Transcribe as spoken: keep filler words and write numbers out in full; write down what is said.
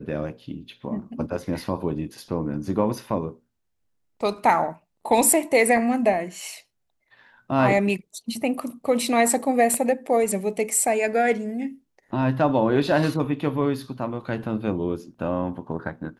dela aqui, tipo, ó, uma das minhas favoritas, pelo menos, igual você falou. Total. Com certeza é uma das. Ai, Ai, amigo, a gente tem que continuar essa conversa depois. Eu vou ter que sair agorinha. ai, tá bom, eu já resolvi que eu vou escutar meu Caetano Veloso, então vou colocar aqui na